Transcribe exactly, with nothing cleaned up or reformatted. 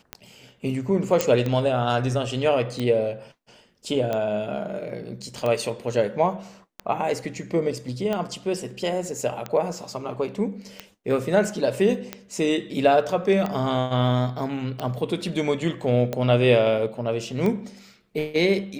Et du coup, une fois, je suis allé demander à un des ingénieurs qui, euh, qui, euh, qui travaille sur le projet avec moi, ah, est-ce que tu peux m'expliquer un petit peu cette pièce, ça sert à quoi, ça ressemble à quoi et tout. Et au final, ce qu'il a fait, c'est il a attrapé un, un- un prototype de module qu'on qu'on avait, euh, qu'on avait chez nous et